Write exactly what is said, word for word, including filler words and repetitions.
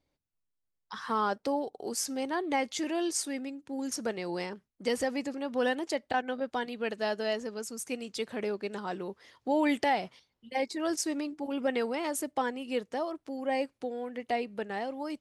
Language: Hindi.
हाँ, तो उसमें ना नेचुरल स्विमिंग पूल्स बने हुए हैं। जैसे अभी तुमने बोला ना चट्टानों पे पानी पड़ता है तो ऐसे बस उसके नीचे खड़े होके नहा लो, वो उल्टा है। नेचुरल स्विमिंग पूल बने हुए हैं, ऐसे पानी गिरता है और पूरा एक पॉन्ड टाइप बना है, और वो